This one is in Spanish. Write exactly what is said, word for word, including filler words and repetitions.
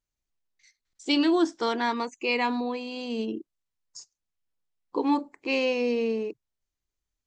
Sí me gustó, nada más que era muy, como que